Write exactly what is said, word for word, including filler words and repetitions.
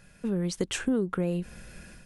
Where is the true grave?